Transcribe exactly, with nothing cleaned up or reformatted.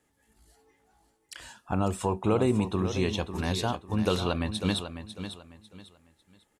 En el folklore i mitologia japonesa, un dels elements més